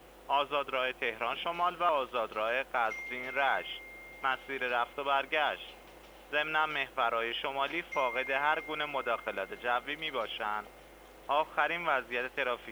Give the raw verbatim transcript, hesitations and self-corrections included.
آزادراه تهران شمال و آزادراه قزوین رشت، مسیر رفت و برگشت. ضمناً محورهای شمالی فاقد هر گونه مداخلات جوی می باشند. آخرین وضعیت ترافیک